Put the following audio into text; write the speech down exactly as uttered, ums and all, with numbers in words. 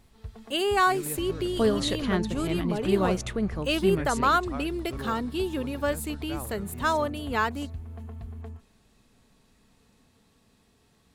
Hoyle shook hands with him and his blue eyes twinkled humorously. તમામ deemed ખાનગી university સંસ્થાઓની યાદી